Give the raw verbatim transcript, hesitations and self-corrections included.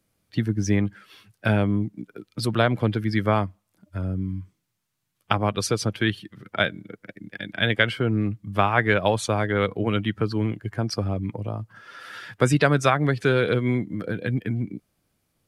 gesehen ähm, so bleiben konnte, wie sie war. Ähm, aber das ist jetzt natürlich ein, ein, eine ganz schön vage Aussage, ohne die Person gekannt zu haben. Oder was ich damit sagen möchte, ähm, in, in,